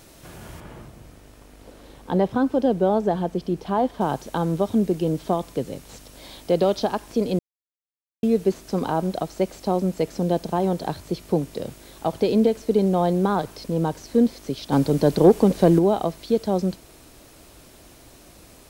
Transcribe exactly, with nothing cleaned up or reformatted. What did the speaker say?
An der Frankfurter Börse hat sich die Talfahrt am Wochenbeginn fortgesetzt. Der deutsche Aktienindex fiel bis zum Abend auf sechstausendsechshundertdreiundachtzig Punkte. Auch der Index für den neuen Markt, NEMAX fünfzig, stand unter Druck und verlor auf viertausend